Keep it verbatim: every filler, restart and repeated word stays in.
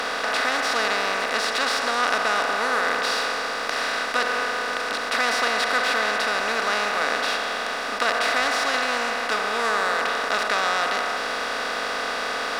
translating is just not about words, but translating Scripture into a new language, but translating the Word of God